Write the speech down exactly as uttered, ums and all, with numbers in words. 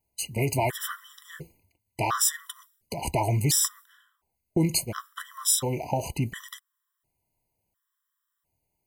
weltweit da auch darum wissen und soll auch die